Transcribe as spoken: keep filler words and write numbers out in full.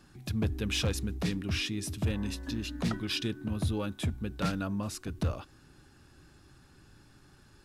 Mit dem Scheiß, mit dem du schießt. Wenn ich dich google, steht nur so ein Typ mit deiner Maske da.